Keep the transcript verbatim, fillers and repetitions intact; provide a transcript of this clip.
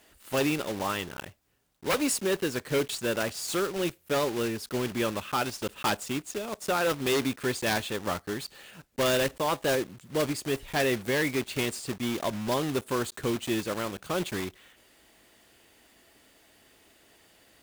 Fighting Illini. Lovie Smith is a coach that I certainly felt was going to be on the hottest of hot seats, outside of maybe Chris Ash at Rutgers. But I thought that Lovie Smith had a very good chance to be among the first coaches around the country